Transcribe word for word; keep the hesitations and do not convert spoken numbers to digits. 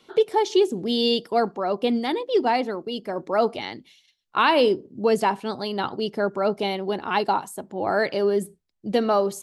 because she's weak or broken. None of you guys are weak or broken. I was definitely not weak or broken when I got support. It was the most